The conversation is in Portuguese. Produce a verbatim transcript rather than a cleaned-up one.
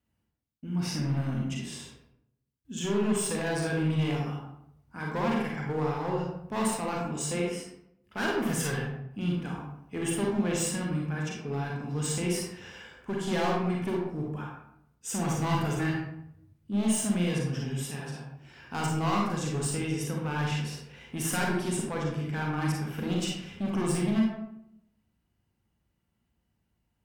Uma semana antes. Júlio César e Mirella. Agora que acabou a aula, posso falar com vocês? Claro, professora. Então, eu estou conversando em particular com vocês porque algo me preocupa. São as notas, né? Isso mesmo, Júlio César. As notas de vocês estão baixas. E sabe o que isso pode implicar mais pra frente, inclusive na